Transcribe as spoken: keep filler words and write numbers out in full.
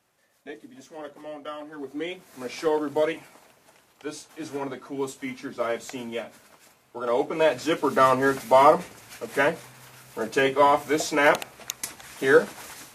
Nick, if you just want to come on down here with me, I'm going to show everybody. This is one of the coolest features I have seen yet. We're going to open that zipper down here at the bottom. Okay? We're going to take off this snap here.